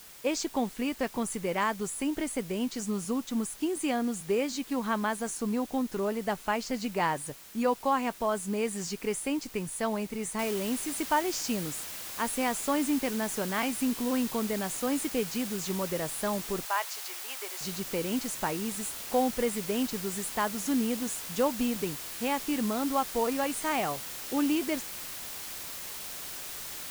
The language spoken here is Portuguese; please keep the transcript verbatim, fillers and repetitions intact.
Este conflito é considerado sem precedentes nos últimos quinze anos desde que o Hamas assumiu o controle da faixa de Gaza, e ocorre após meses de crescente tensão entre israelenses e palestinos. As reações internacionais incluem condenações e pedidos de moderação por parte de líderes de diferentes países, com o presidente dos Estados Unidos, Joe Biden, reafirmando o apoio a Israel. O líder